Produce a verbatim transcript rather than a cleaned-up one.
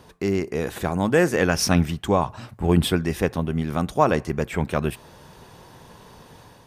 Et Fernandez, elle a cinq victoires pour une seule défaite en deux mille vingt-trois. Elle a été battue en quart de finale.